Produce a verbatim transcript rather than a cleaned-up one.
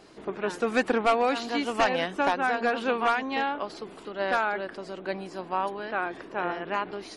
Po prostu wytrwałości, zaangażowania, serca, tak, zaangażowania tych osób, które, tak. które to zorganizowały, tak, tak. radość